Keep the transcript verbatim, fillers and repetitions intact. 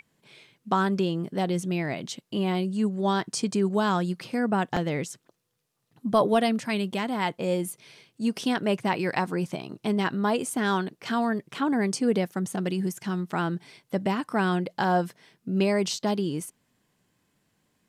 bonding that is marriage, and you want to do well, you care about others. But what I'm trying to get at is you can't make that your everything. And that might sound counter, counterintuitive from somebody who's come from the background of marriage studies.